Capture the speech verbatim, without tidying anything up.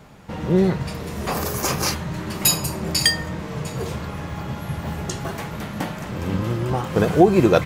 Mm.まあこれ、ね、オイルが